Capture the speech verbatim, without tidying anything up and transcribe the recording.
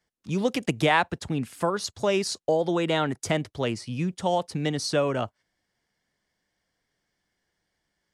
You look at the gap between first place all the way down to tenth place, Utah to Minnesota.